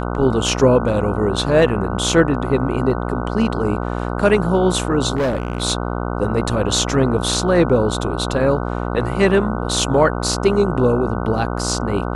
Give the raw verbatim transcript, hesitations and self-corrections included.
pulled a straw mat over his head and inserted him in it completely, cutting holes for his legs. Then they tied a string of sleigh bells to his tail and hit him a smart, stinging blow with a black snake.